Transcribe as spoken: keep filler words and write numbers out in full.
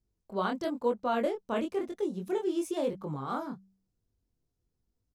Quantum கோட்பாடு படிக்கிறதுக்கு இவ்வளவு ஈஸியா இருக்குமா?